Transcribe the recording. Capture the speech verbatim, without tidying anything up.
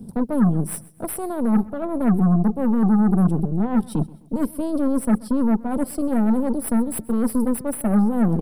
Companhias. O senador Paulo Navarro, do P V do Rio Grande do Norte, defende a iniciativa para auxiliar na redução dos preços das passagens aéreas.